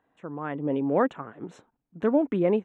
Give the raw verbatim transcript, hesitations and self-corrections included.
to remind him any more times, there won't be anything